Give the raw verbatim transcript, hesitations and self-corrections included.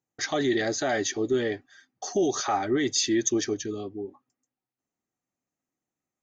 超级联赛球队库卡瑞奇足球俱乐部。